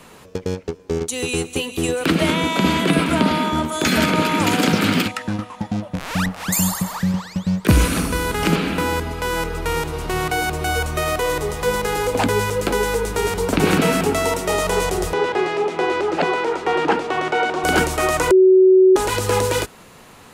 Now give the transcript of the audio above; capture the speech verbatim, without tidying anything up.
Do you think you're better off alone?